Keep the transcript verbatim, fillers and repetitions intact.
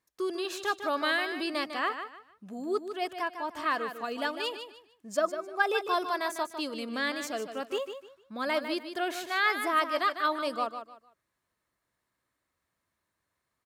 तँ निष्ठ प्रमाण बिनाका भूतप्रेतका कथाहरू फैलाउने जङ्गली कल्पनाशक्ति हुने मानिसहरूप्रति मलाई वितृष्णा जागेर आउने गर्छ।